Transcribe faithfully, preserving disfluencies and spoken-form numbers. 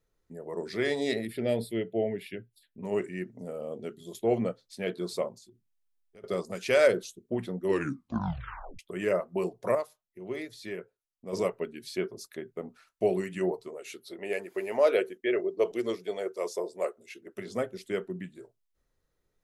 вооружения и финансовой помощи, но и, безусловно, снятие санкций. Это означает, что Путин говорит, что я был прав, и вы все на Западе, все, так сказать, там полуидиоты, значит, меня не понимали, а теперь вы вынуждены это осознать, значит, и признать, что я победил.